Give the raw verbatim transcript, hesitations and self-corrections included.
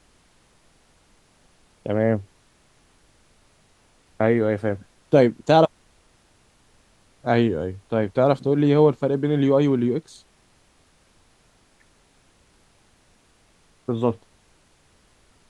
تمام. ايوه ايوه فاهم. طيب تعرف. ايوه ايوه طيب تعرف تقول لي إيه هو الفرق بين اليو اي واليو اكس؟ بالظبط.